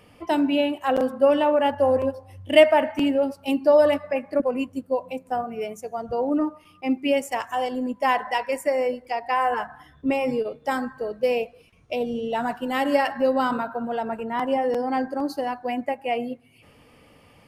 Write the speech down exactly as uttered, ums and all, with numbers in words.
también a los dos laboratorios repartidos en todo el espectro político estadounidense. Cuando uno empieza a delimitar a qué se dedica cada medio, tanto de el, la maquinaria de Obama como la maquinaria de Donald Trump, se da cuenta que ahí